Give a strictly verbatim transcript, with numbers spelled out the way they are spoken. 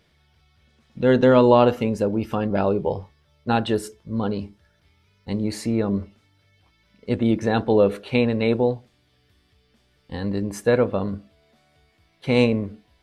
There, there are a lot of things that we find valuable, not just money. And you see um, the example of Cain and Abel. And instead of um, Cain